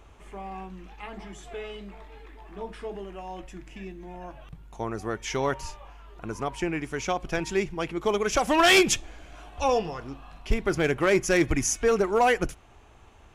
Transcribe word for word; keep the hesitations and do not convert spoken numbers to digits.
From Andrew Spain, no trouble at all to Cian Moore. Corner's worked short, and there's an opportunity for a shot potentially. Mikey McCulloch with a shot from range! Oh my, keeper's made a great save, but he spilled it right at the